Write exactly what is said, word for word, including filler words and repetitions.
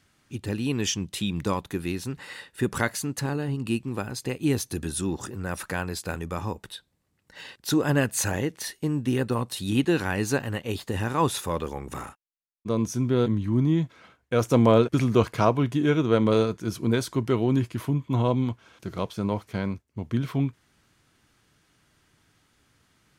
italienischen Team dort gewesen, für Praxenthaler hingegen war es der erste Besuch in Afghanistan überhaupt. Zu einer Zeit, in der dort jede Reise eine echte Herausforderung war. Dann sind wir im Juni erst einmal ein bisschen durch Kabul geirrt, weil wir das UNESCO-Büro nicht gefunden haben. Da gab es ja noch keinen Mobilfunk.